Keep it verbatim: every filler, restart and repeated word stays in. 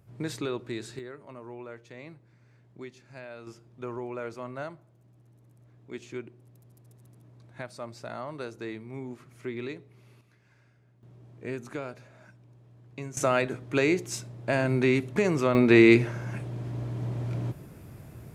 This little piece here on a roller chain, which has the rollers on them, which should have some sound as they move freely. It's got inside plates, and the pins on the